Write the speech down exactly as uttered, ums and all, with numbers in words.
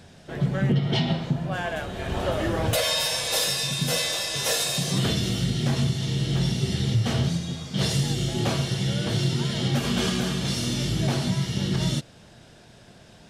Flat out.